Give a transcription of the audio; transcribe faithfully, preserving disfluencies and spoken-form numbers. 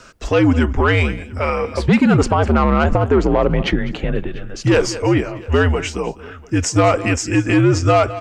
play with your brain. Uh, Speaking of the spy phenomenon, I thought there was a lot of Manchurian Candidate in this. Yes, oh yeah, very much so. It's not. It's it, it is not